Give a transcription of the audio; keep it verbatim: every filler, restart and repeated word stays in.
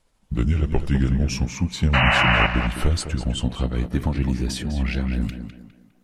Daniel apporte également son soutien au missionnaire Boniface durant son travail d'évangélisation en Germanie.